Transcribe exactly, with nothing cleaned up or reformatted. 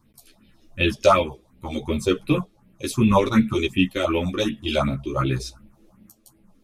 El Tao, como concepto, es un orden que unifica al hombre y la naturaleza.